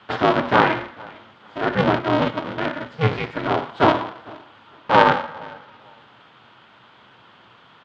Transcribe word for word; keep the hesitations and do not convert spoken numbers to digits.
all the time. So everyone knows them, and it's easy to know. So